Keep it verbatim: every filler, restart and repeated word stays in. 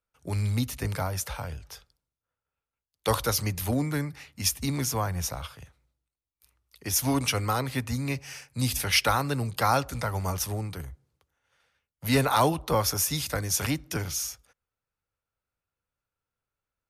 und mit dem Geist heilt. Doch das mit Wundern ist immer so eine Sache. Es wurden schon manche Dinge nicht verstanden und galten darum als Wunder. Wie ein Auto aus der Sicht eines Ritters